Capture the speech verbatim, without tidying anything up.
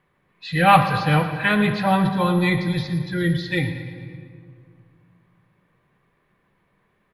She asked herself, how many times do I need to listen to him sing?